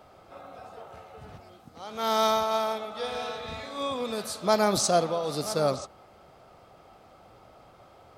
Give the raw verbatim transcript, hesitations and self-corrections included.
منم گریونت منم سربازتم